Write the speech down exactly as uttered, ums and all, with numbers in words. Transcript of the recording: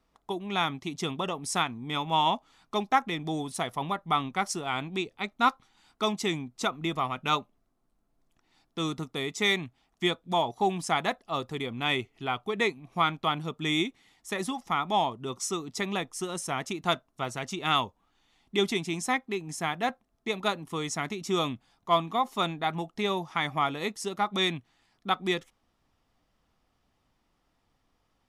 cũng làm thị trường bất động sản méo mó, công tác đền bù giải phóng mặt bằng các dự án bị ách tắc, công trình chậm đi vào hoạt động. Từ thực tế trên, việc bỏ khung giá đất ở thời điểm này là quyết định hoàn toàn hợp lý, sẽ giúp phá bỏ được sự chênh lệch giữa giá trị thật và giá trị ảo. Điều chỉnh chính sách định giá đất tiệm cận với giá thị trường còn góp phần đạt mục tiêu hài hòa lợi ích giữa các bên, đặc biệt